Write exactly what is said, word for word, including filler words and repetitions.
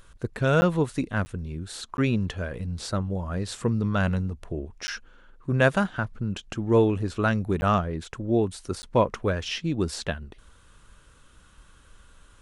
The curve of the avenue screened her in some wise from the man in the porch, who never happened to roll his languid eyes towards the spot where she was standing.